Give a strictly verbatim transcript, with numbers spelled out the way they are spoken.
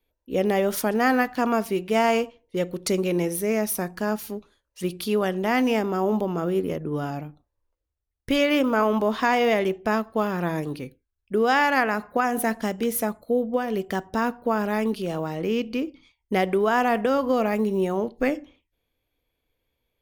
yanayofanana kama vigae vya kutengenezea sakafu vikiwa ndani ya maumbo mawili ya duara. Pili, maumbo hayo yalipakwa rangi. Duara la kwanza kabisa kubwa likapakwa rangi ya waridi na duara dogo rangi nyeupe.